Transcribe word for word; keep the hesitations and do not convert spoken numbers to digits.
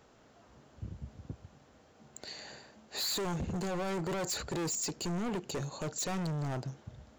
все давай играть в крестики нолики хотя не надо